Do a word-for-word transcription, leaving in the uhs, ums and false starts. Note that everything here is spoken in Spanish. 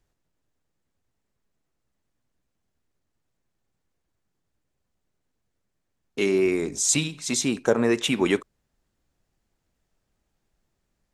Eh, sí, sí, sí, carne de chivo. Yo